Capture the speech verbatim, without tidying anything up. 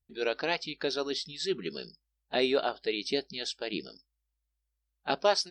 бюрократии казалось незыблемым, а ее авторитет неоспоримым. Опасность